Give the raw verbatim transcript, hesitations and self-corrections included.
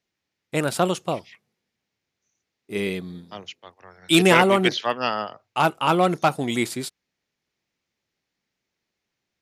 Ένας άλλος πάγος. Ε, άλλος πάγος. Είναι άλλο αν, να... άλλο αν υπάρχουν λύσεις